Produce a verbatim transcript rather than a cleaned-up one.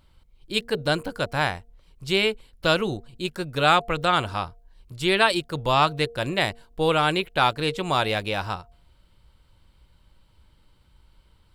इक दंत-कथा ऐ जे तरु इक ग्रां प्रधान हा जेह्‌ड़ा इक बाघ दे कन्नै पौराणिक टाकरे च मारेआ गेआ हा।